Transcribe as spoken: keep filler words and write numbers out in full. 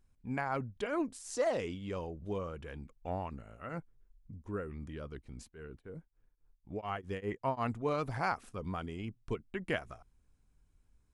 "Now don't say your word and honor," groaned the other conspirator. "Why, they aren't worth half the money put together."